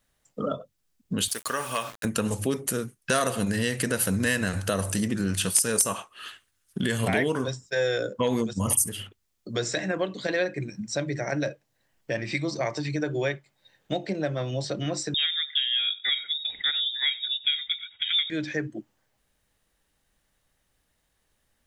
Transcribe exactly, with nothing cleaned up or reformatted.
لا، مش تكرهها، انت المفروض تعرف ان هي كده فنانة، بتعرف تجيب الشخصية صح، ليها معاك، دور بس قوي بس ومؤثر. بس احنا برضو خلي بالك الانسان بيتعلق، يعني في جزء عاطفي كده جواك. ممكن لما ممثل ممثل فيه وتحبه.